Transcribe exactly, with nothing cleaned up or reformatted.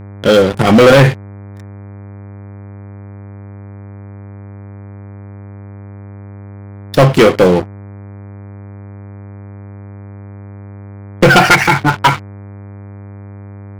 เออถามมาเลยชอบเกียวโต